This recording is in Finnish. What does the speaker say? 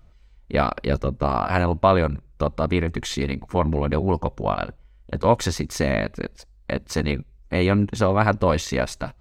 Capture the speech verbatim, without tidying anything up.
Ja, ja tota, hänellä on paljon tota, virityksiä niin formuloiden ulkopuolella. Että onko se sitten se, että et, et se, niin, ei on, se on vähän toissijasta.